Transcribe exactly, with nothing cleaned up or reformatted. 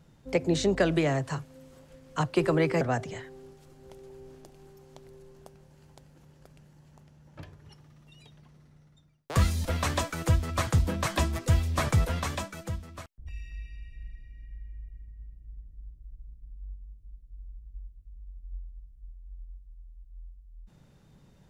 Technician कल भी आया था, आपके कमरे का करवा दिया है।